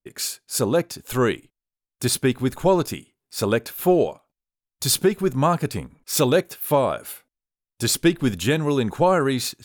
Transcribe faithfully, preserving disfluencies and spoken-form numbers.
select three. To speak with quality, select four. To speak with marketing, select five. To speak with general inquiries,